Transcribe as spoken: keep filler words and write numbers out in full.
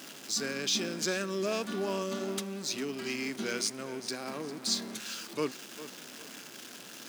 Possessions and loved ones you'll leave, there's no doubt. But